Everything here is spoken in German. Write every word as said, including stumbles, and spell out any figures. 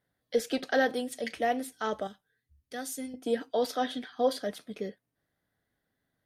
Es gibt allerdings ein kleines Aber, das sind die ausreichenden Haushaltsmittel.